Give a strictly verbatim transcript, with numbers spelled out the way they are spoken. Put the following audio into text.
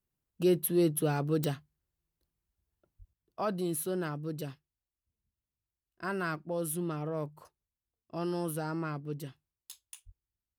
Gateway to Abuja. Ọ dị nso na Abuja. A na-akpọ Zuma Rock ọnụ ụzọ ámá Abuja.